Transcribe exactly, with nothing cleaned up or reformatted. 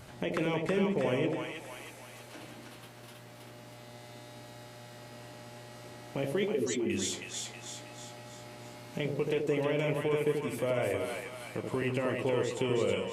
I can now pinpoint my frequencies. I can put that thing right on four fifty-five, or pretty darn close to it.